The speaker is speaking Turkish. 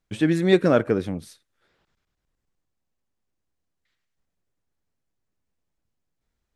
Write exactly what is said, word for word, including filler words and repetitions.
İşte bizim yakın arkadaşımız.